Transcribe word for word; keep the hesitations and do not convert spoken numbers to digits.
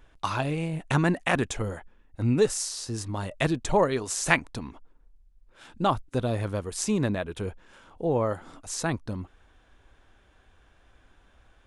I am an editor, and this is my editorial sanctum. Not that I have ever seen an editor, or a sanctum.